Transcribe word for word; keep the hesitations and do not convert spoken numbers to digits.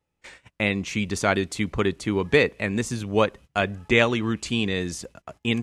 and she decided to put it to a bit. And this is what a daily routine is in